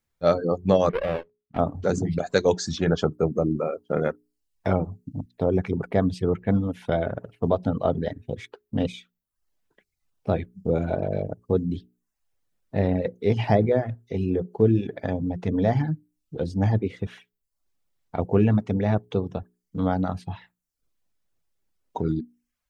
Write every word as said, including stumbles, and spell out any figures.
ايوه نار اه. اه لازم ماشي. محتاج اكسجين عشان تفضل شغال. اه كنت اقول لك البركان، بس البركان في في بطن الارض يعني، فقشطة ماشي. طيب آه، خد دي. آه، ايه الحاجة اللي كل آه، ما تملاها وزنها بيخف، او كل ما تملاها بتفضى، بمعنى اصح؟ كل